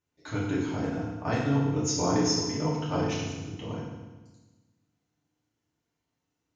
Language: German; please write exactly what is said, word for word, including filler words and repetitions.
Könnte keine eine oder zwei sowie auch drei Stufen bedeuten.